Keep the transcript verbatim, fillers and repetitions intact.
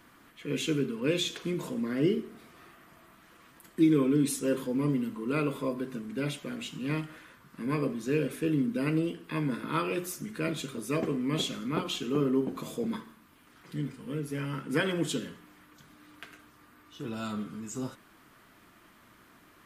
שיושב ודורש, אם חומה היא, אילו עלו ישראל חומה מן הגולה, לא חרב בית המקדש פעם שנייה, אמר רבי זעיר, יפה לימדני עם הארץ, מכאן שחזר בו ממה שאמר, שלא יעלו בו כחומה. הנה, אתה רואה? זה, זה הלימוד שלהם. של המזרח.